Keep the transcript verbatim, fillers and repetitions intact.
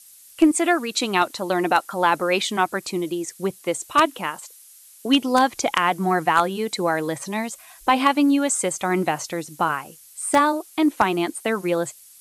Consider reaching out to learn about collaboration opportunities with this podcast. We'd love to add more value to our listeners by having you assist our investors buy, sell, and finance their real estate.